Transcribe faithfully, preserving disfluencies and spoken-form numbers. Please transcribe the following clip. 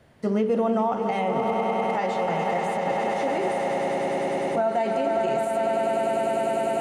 Believe it or not, and occasionally they send pictures. Well, they did this.